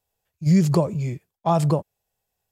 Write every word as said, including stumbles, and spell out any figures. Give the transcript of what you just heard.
You've got you. I've got